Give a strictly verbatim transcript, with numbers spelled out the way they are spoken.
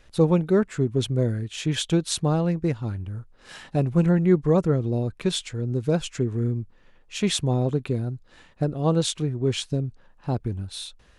So when Gertrude was married, she stood smiling behind her, and when her new brother-in-law kissed her in the vestry-room, she smiled again, and honestly wished them happiness.